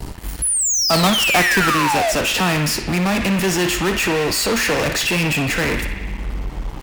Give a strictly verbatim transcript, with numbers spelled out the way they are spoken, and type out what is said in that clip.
Amongst activities at such times, we might envisage ritual, social exchange and trade.